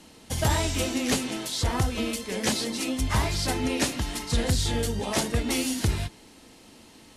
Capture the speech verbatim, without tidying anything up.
带给你笑意更深情，爱上你，这是我的命。